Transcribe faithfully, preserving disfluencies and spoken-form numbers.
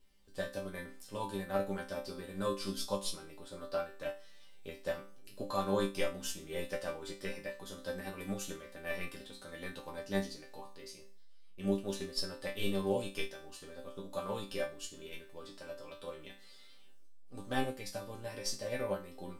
tämä tämmöinen looginen argumentaatio viedä no true Scotsman, niin kuin sanotaan, että, että kukaan oikea muslimi ei tätä voisi tehdä, kun sanotaan, että nehän oli muslimeita, nämä henkilöt, jotka ne lentokoneet lensi sinne kohteisiin. Niin muut muslimit sanoivat, että ei ne ollut oikeita muslimeita, koska kukaan oikea muslimi ei nyt voisi tällä tavalla toimia. Mutta mä en oikeastaan voi nähdä sitä eroa niin kuin